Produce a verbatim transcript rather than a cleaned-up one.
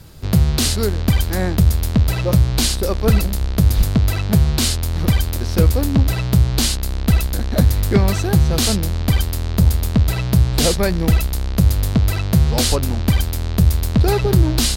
Good. Eh. Ba, siapa nih? Siapa nih? Comment ça? Siapa nih? Siapa nih? Siapa nih? Siapa nih?